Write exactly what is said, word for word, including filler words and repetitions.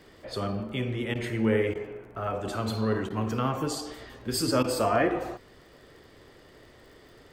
So I'm in the entryway of the Thomson Reuters Moncton office. This is outside.